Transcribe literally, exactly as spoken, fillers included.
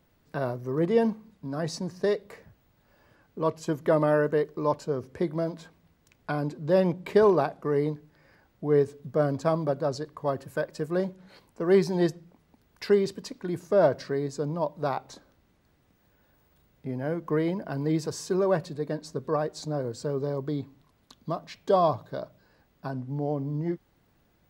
Uh, Viridian, nice and thick, lots of gum arabic, lot of pigment, and then kill that green with burnt umber does it quite effectively. The reason is trees, particularly fir trees, are not that, you know, green, and these are silhouetted against the bright snow, so they'll be much darker and more new.